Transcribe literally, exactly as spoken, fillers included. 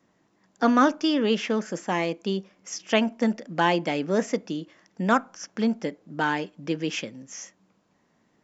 a multiracial society strengthened by diversity not splintered by divisions